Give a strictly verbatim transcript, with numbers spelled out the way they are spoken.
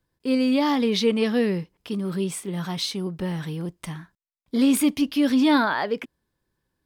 Il y a les généreux qui nourrissent leur haché au beurre et au thym, les épicuriens avec